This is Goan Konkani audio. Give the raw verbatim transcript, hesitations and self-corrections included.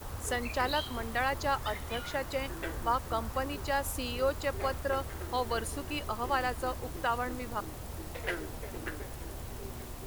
संचालक मंडळाच्या अध्यक्षाचें वा कंपनीच्या सीईओचें पत्र हो वर्सुकी अहवालाचो उक्तावण विभाग.